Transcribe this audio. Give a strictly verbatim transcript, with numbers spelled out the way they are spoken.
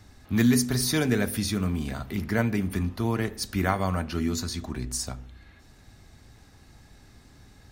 Nell'espressione della fisionomia il grande inventore spirava una gioiosa sicurezza.